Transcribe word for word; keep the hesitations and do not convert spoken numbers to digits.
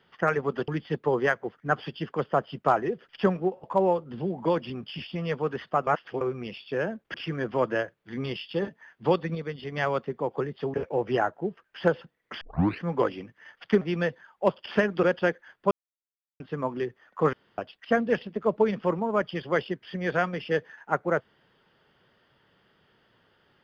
Stali wody ulicy Połowiaków naprzeciwko stacji paliw. W ciągu około dwóch godzin ciśnienie wody spada w całym mieście. Puścimy wodę w mieście. Wody nie będzie miało tylko okolice ulicy Połowiaków przez osiem godzin. W tym mówimy od trzech do beczek mogli korzystać. Chciałem jeszcze tylko poinformować, iż właśnie przymierzamy się akurat